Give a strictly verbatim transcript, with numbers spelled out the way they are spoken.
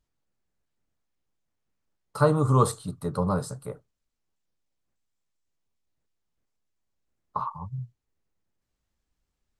タイムフロー式ってどんなでしたっけ？あ、